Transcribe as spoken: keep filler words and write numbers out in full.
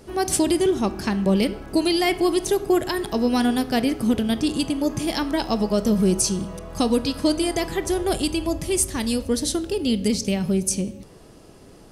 মোহাম্মদ ফরিদুল হক খান বলেন, কুমিল্লায় পবিত্র কোরআন অবমাননাকারীর ঘটনাটি ইতিমধ্যে আমরা অবগত হয়েছি। খবরটি খতিয়ে দেখার জন্য ইতিমধ্যে স্থানীয় প্রশাসনকে নির্দেশ দেওয়া হয়েছে।